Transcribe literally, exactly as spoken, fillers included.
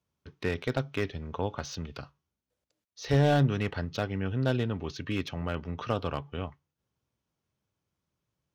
그때 깨닫게 된 것 같습니다. 새하얀 눈이 반짝이며 흩날리는 모습이 정말 뭉클하더라고요.